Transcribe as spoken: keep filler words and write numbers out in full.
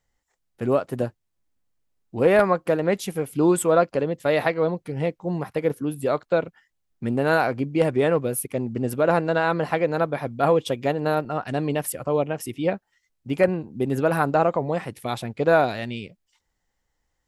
في الوقت ده، وهي ما اتكلمتش في فلوس ولا اتكلمت في اي حاجه، وهي ممكن هي تكون محتاجه الفلوس دي اكتر من ان انا اجيب بيها بيانو، بس كان بالنسبه لها ان انا اعمل حاجه ان انا بحبها وتشجعني ان انا انمي نفسي اطور نفسي فيها. دي كان بالنسبه لها عندها رقم واحد، فعشان كده يعني